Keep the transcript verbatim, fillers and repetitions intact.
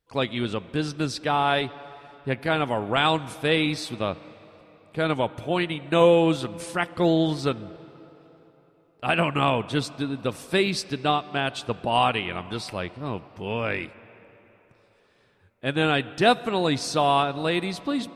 like he was a business guy. He had kind of a round face with a kind of a pointy nose and freckles, and I don't know, just the, the face did not match the body, and I'm just like, oh boy. And then I definitely saw, and ladies, please